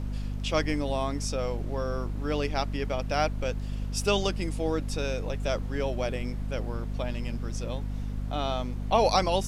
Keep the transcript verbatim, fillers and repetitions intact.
chugging along, so we're really happy about that, but still looking forward to like that real wedding that we're planning in Brazil. Um, oh, I'm also